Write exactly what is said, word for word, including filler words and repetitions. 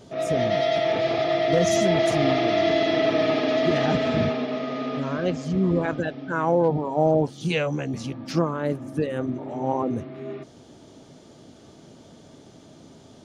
to listen to death. Guys, you have that power over all humans. You drive them on